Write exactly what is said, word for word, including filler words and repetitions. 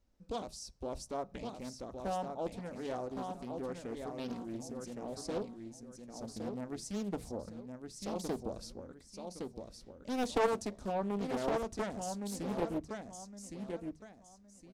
Bluffs, bluffs dot bandcamp dot com. Alternate reality is a theme to our show for many reasons, and also something I've never seen before. It's also Bluffs work. It's also Bluffs work. And a shout out to Carmen Press, C W Press, C W Press.